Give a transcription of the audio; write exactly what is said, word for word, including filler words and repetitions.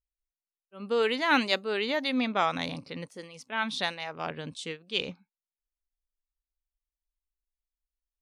Från början, jag började ju min bana egentligen i tidningsbranschen när jag var runt tjugo.